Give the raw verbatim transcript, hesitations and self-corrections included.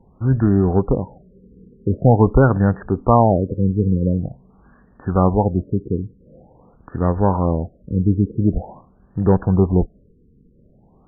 vu des repères. Et sans repères, eh bien, tu peux pas grandir normalement. Tu vas avoir des séquelles. Tu vas avoir euh, un déséquilibre dans ton développement.